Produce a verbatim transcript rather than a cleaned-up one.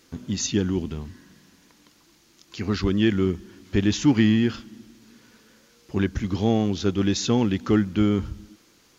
ici à Lourdes, qui rejoignait le Pélé Sourire. Pour les plus grands adolescents, l'école de